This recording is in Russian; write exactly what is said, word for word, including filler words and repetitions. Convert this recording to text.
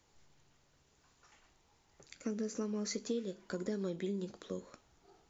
когда сломался телек когда мобильник плох